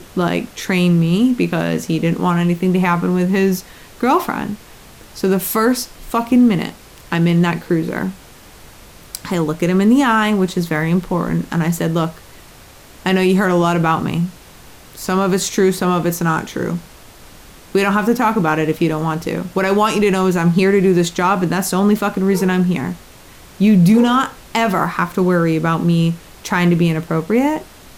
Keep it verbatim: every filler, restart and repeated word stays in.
like train me because he didn't want anything to happen with his girlfriend. So the first fucking minute I'm in that cruiser, I look at him in the eye, which is very important, and I said, look, I know you heard a lot about me. Some of it's true, some of it's not true. We don't have to talk about it if you don't want to. What I want you to know is I'm here to do this job, and that's the only fucking reason I'm here. You do not ever have to worry about me trying to be inappropriate.